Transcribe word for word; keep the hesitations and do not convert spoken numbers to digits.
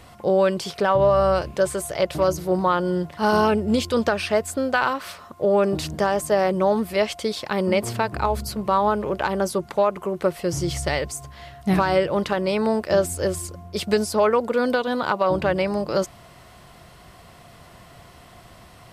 Und ich glaube, das ist etwas, wo man äh, nicht unterschätzen darf. Und da ist es enorm wichtig, ein Netzwerk aufzubauen und eine Supportgruppe für sich selbst. Ja. Weil Unternehmung ist, ist, ich bin Solo-Gründerin, aber Unternehmung ist